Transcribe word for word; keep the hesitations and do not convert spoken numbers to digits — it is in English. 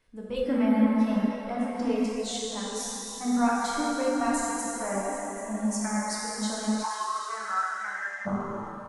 The bakerman and the king every day to the sheep house, and brought two great baskets of bread in his arms for the children to eat with their milk and their cloth.